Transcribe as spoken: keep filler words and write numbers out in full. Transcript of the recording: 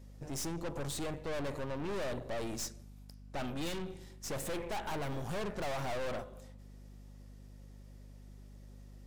veinticinco por ciento de la economía del país. También se afecta a la mujer trabajadora.